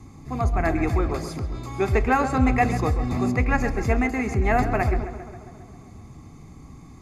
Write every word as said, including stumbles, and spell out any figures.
Teléfonos para videojuegos. Los teclados son mecánicos, con teclas especialmente diseñadas para que